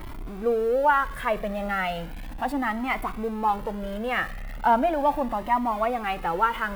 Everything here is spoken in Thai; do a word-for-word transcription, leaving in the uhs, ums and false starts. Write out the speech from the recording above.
รู้ว่าใครเป็นยังไงเพราะฉะนั้นเนี่ยจากมุมมองตรงนี้เนี่ยไม่รู้ว่าคุณกอแก้วมองว่ายังไงแต่ว่าทาง